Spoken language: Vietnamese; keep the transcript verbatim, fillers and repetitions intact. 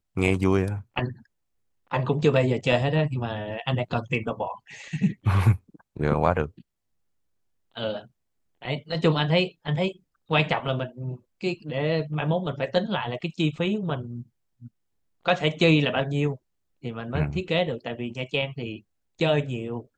nghe vui á. anh anh cũng chưa bao giờ chơi hết á, nhưng mà anh đang cần tìm đồng bọn. Được quá được. ờ Đấy, nói chung anh thấy anh thấy quan trọng là mình, cái để mai mốt mình phải tính lại là cái chi phí của mình có thể chi là bao nhiêu thì mình Ừ. mới thiết kế được. Tại vì Nha Trang thì chơi nhiều,